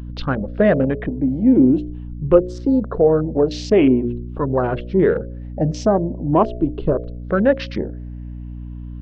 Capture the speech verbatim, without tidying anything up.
time of famine, it could be used, but seed corn was saved from last year, and some must be kept for next year.